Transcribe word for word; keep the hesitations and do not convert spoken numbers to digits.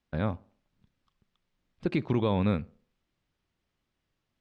특히 구르가오는